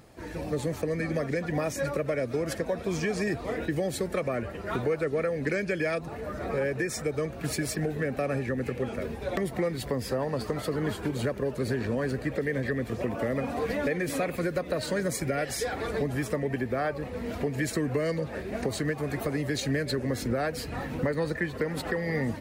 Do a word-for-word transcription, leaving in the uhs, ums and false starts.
Nós estamos falando aí de uma grande massa de trabalhadores que acordam todos os dias e, e vão ao seu trabalho. O B U D agora é um grande aliado é, desse cidadão que precisa se movimentar na região metropolitana. Temos plano de expansão, nós estamos fazendo estudos já para outras regiões, aqui também na região metropolitana. É necessário fazer adaptações nas cidades, do ponto de vista da mobilidade, do ponto de vista urbano, possivelmente vão ter que fazer investimentos em algumas cidades, mas nós acreditamos que é um